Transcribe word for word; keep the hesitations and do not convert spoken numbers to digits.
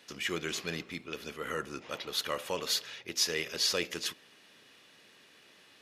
I'm sure there's many people who have never heard of the Battle of Scarfollis. It's a, a site that's